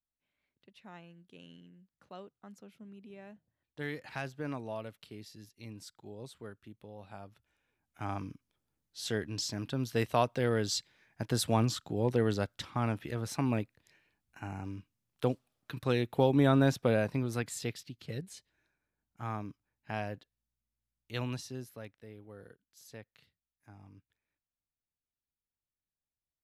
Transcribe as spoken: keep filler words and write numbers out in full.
to try and gain clout on social media. There has been a lot of cases in schools where people have um, certain symptoms. They thought there was, at this one school, there was a ton of, it was something like, um, don't completely quote me on this, but I think it was like sixty kids um, had illnesses, like they were sick. Um,